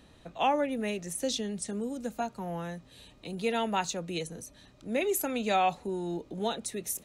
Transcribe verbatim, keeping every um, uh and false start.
I've already made decision to move the fuck on and get on about your business. Maybe some of y'all who want to expand